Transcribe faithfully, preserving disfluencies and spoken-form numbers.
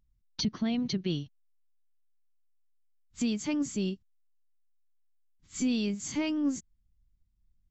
To claim to be. 自稱是，自稱